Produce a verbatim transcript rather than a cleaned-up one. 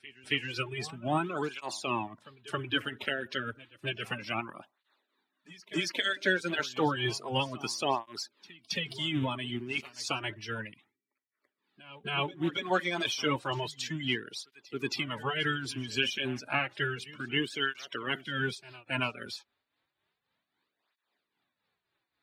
features at least one original song from a different character in a different genre. These characters and their stories, along with the songs, take you on a unique sonic journey. Now, we've been working on this show for almost two years with a team of writers, musicians, actors, producers, directors, and others.